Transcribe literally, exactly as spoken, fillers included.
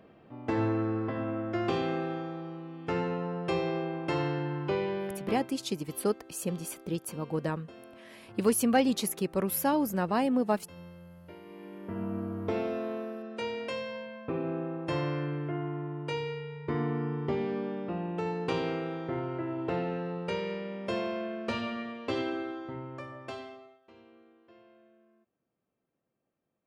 октября тысяча девятьсот семьдесят третьего года. Его символические паруса узнаваемы во всем.